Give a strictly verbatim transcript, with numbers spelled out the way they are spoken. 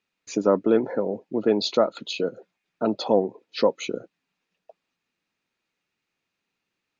Places are Blimhill within Staffordshire and Tong, Shropshire.